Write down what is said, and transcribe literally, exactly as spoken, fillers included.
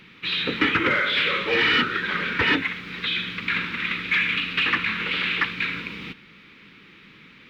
You asked a voter to come in.